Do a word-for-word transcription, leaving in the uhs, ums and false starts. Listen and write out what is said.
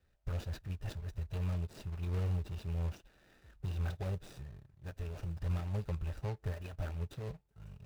pues ha escrito sobre este tema, muchísimos libros, muchísimos, muchísimas webs. Ya te digo, es un tema muy complejo, quedaría para mucho.